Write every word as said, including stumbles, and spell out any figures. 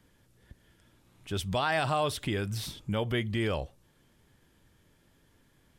Just buy a house, kids. No big deal.